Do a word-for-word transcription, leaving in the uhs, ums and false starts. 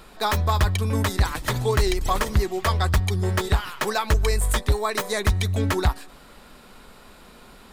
Gamba batunulira kikole balumye bobanga tukunyumira bulamu bw'ensi tewali yali tikungula